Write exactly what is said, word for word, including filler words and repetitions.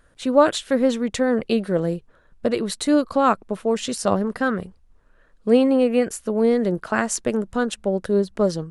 She watched for his return eagerly, but it was two o'clock before she saw him coming, leaning against the wind and clasping the punch bowl to his bosom.